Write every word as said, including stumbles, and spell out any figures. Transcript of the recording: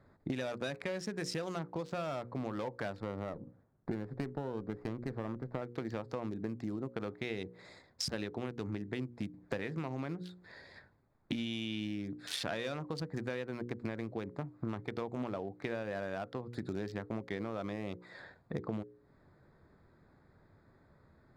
Y la verdad es que a veces decía unas cosas como locas, o sea, en ese tiempo decían que solamente estaba actualizado hasta dos mil veintiuno, creo que salió como en el dos mil veintitrés más o menos. Y pues, había unas cosas que sí te había tener que tener en cuenta, más que todo como la búsqueda de, de datos, si tú le decías como que no, dame eh, como